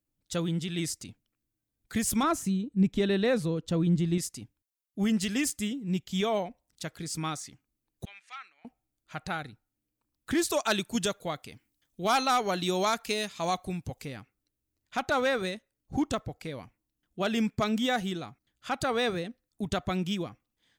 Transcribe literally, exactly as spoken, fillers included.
cha uinjilisti. Krismasi ni kielelezo cha uinjilisti. Uinjilisti ni kioo cha Krismasi. Kwa mfano, hatari. Kristo alikuja kwake, wala walio wake hawakumpokea. Hata wewe hutapokewa. Walimpangia hila, hata wewe utapangiwa.